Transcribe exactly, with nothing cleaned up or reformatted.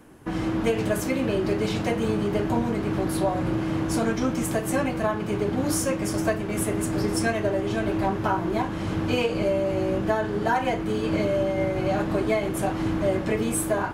del trasferimento dei cittadini del comune di Pozzuoli. Sono giunti in stazione tramite dei bus che sono stati messi a disposizione dalla regione Campania e eh, dall'area di eh, accoglienza eh, prevista